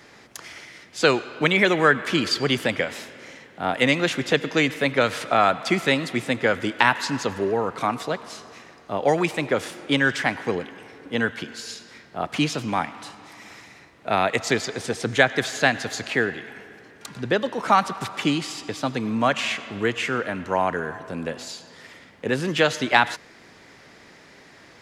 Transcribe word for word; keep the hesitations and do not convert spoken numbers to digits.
So when you hear the word peace, what do you think of? Uh, in English, we typically think of uh, two things. We think of the absence of war or conflict, uh, or we think of inner tranquility, inner peace, uh, peace of mind. Uh, it's, a, it's a subjective sense of security. The biblical concept of peace is something much richer and broader than this. It isn't just the absence